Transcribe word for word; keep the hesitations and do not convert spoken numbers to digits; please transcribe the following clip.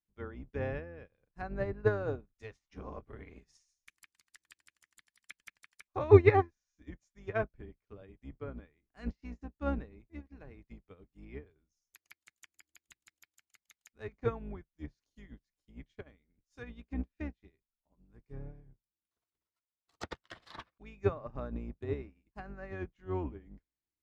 very bad. And they love the strawberries. Oh yes, it's the epic Lady Bunny. And she's a bunny with ladybug ears. They come with this cute keychain, so you can fidget on the go. We got Honey Bee, and they are drooling